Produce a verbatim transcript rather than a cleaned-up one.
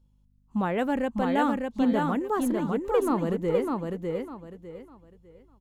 மழை வர்றப்பெல்லாம் இந்த மண் வாசனை எப்படிமா வருது வருது வருது